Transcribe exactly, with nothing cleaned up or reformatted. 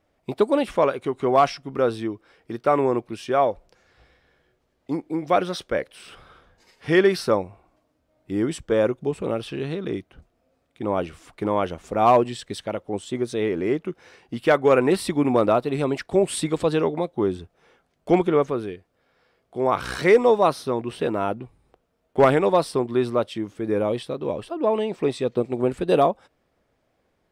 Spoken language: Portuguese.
Então, quando a gente fala que eu, que eu acho que o Brasil está num ano crucial, em, em vários aspectos. Reeleição. Eu espero que o Bolsonaro seja reeleito. Que não haja, que não haja fraudes, que esse cara consiga ser reeleito e que agora, nesse segundo mandato, ele realmente consiga fazer alguma coisa. Como que ele vai fazer? Com a renovação do Senado, com a renovação do Legislativo Federal e Estadual. O estadual nem influencia tanto no governo federal.